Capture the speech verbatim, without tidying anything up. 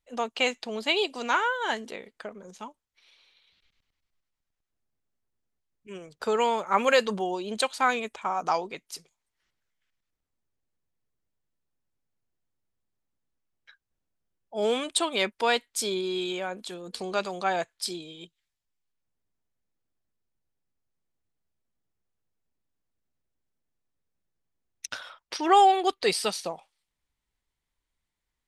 너 걔 동생이구나. 이제 그러면서. 음, 그런, 아무래도 뭐 인적 사항이 다 나오겠지. 엄청 예뻐했지. 아주 둥가둥가였지. 부러운 것도 있었어.